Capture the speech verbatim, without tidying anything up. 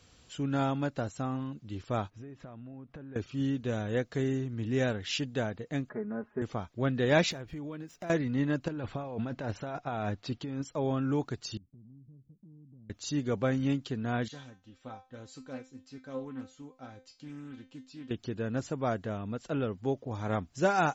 suna matasan Difa zai samu tallafi da ya kai miliyar shida da ‘yan kai na sefa, wanda ya shafi wani tsari ne na tallafawa matasa a cikin tsawon lokaci. Ci gaban yankin na jihar Difa da suka tsinci kawunan su a cikin rikici da ke da nasaba da matsalar Boko Haram. Za a